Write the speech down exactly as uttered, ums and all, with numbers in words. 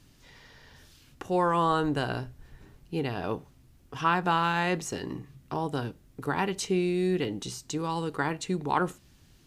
pour on the, you know, high vibes and all the gratitude and just do all the gratitude water